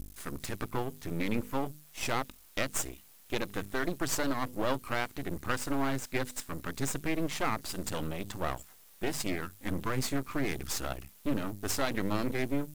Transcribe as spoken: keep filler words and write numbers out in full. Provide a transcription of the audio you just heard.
From typical to meaningful, shop Etsy. Get up to thirty percent off well-crafted and personalized gifts from participating shops until May twelfth. This year, embrace your creative side. You know, the side your mom gave you.